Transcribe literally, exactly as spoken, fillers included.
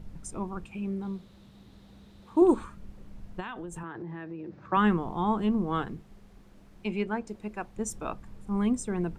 X overcame them. Whew! That was hot and heavy and primal all in one. If you'd like to pick up this book, the links are in the